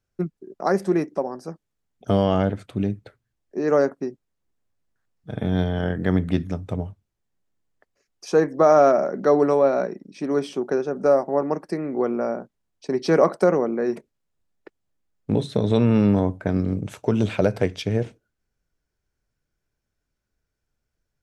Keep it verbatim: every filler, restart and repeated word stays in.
انت عارف توليد طبعا صح؟ اه، عارف توليت. ايه رأيك فيه؟ آه جامد جدا طبعا. انت شايف بقى جو اللي هو يشيل وشه وكده، شايف ده حوار ماركتينج ولا عشان يتشير اكتر ولا ايه؟ بص، اظن هو كان في كل الحالات هيتشهر.